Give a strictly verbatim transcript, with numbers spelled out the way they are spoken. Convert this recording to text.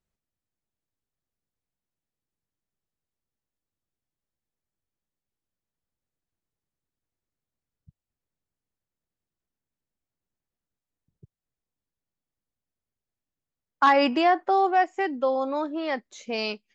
Idea तो वैसे दोनों ही अच्छे हैं।